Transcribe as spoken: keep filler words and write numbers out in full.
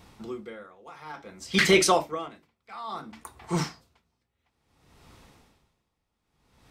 Blue barrel. What happens? He takes off running. Gone. Whew.